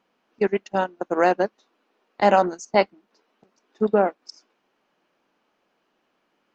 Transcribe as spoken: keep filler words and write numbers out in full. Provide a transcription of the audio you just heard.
he returned with a rabbit, and on the second with two birds.